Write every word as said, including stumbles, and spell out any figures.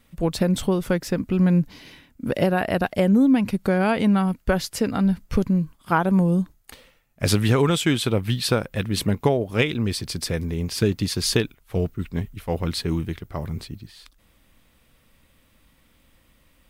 bruge tandtråd for eksempel, men er der, er der andet, man kan gøre, end at børste tænderne på den rette måde? Altså, vi har undersøgelser, der viser, at hvis man går regelmæssigt til tandlægen, så er de sig selv forebyggende i forhold til at udvikle parodontitis.